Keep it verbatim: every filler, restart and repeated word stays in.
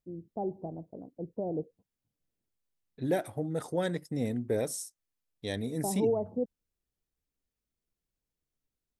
الثالثة مثلا، الثالث. لا هم اخوان اثنين بس، يعني فهو انسين. كده